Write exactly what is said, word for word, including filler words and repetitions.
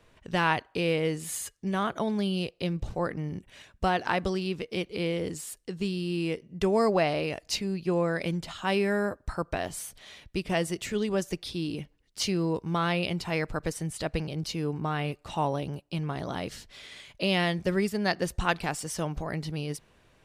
that is not only important, but I believe it is the doorway to your entire purpose, because it truly was the key to my entire purpose in stepping into my calling in my life. And the reason that this podcast is so important to me is